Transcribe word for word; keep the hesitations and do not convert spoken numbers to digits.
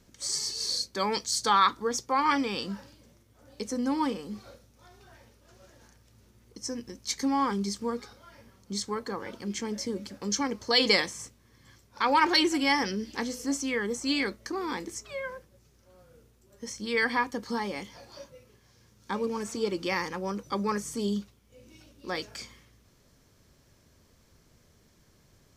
Don't stop responding. It's annoying. It's a, come on, just work, just work already. I'm trying to, I'm trying to play this. I want to play this again. I just this year, this year. Come on, this year. This year, I have to play it. I would want to see it again. I want, I want to see, like.